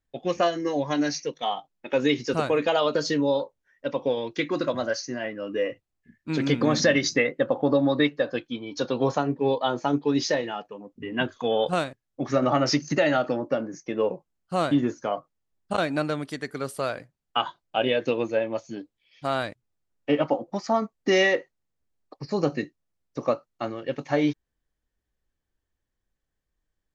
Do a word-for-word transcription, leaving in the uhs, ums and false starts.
お子さんのお話とか、なんかぜひちょっとはい。これから私も、やっぱこう、結婚とかまだしてないので、うんうんちょっと結婚したうんうん。りして、やっぱ子供できた時に、ちょっとご参考、あの、参考にしたいなと思って、なんかこう、はい。奥さんの話聞きたいなと思ったんですけど、はい。いいですか？はい。何でも聞いてください。あ、ありがとうございます。はい。え、やっぱお子さんって、子育てとか、あの、やっぱ大